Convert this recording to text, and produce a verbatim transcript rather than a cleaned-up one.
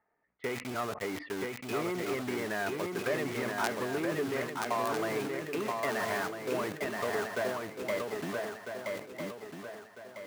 Taking on the Pacers taking in the Indianapolis. In the BetMGM, I believe the Knicks are laying eight and a half points in total set.